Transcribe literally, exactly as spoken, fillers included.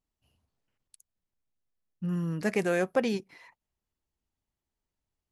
うん、だけどやっぱり